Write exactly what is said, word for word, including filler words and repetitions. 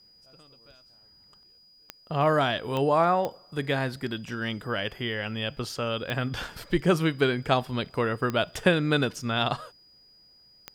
All right. Well, while the guys get a drink right here on the episode, and because we've been in Compliment Corner for about ten minutes now,